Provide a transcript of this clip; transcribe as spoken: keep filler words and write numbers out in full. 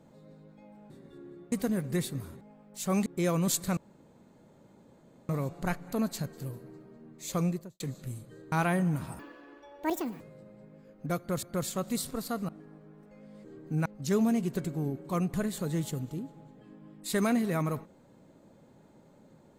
संगीत निर्देशना संगीत ए अनुष्ठान प्राक्तन छात्र संगीत शिल्पी नारायण नाहा डॉक्टर सतीश प्रसाद जो माने गीतटी को कंठरे सजाई से माने हेले आमर